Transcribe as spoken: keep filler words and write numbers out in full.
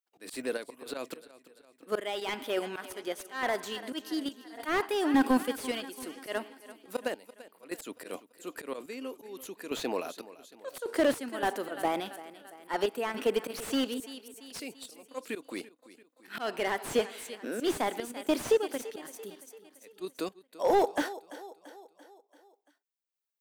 Desidera qualcos'altro? Vorrei anche un mazzo di asparagi, due chili di patate e una confezione di zucchero. Va bene. Quale zucchero? Zucchero a velo o zucchero semolato? Un zucchero semolato va bene. Avete anche detersivi? Sì, sono proprio qui. Oh, grazie. Mi serve un detersivo per piatti. È tutto? Oh!